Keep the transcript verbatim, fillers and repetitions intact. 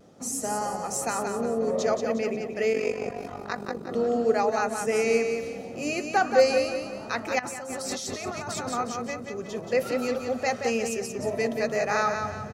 A saúde, ao primeiro emprego, à cultura, ao lazer e também a criação do Sistema Nacional de Juventude, definindo competências do governo federal,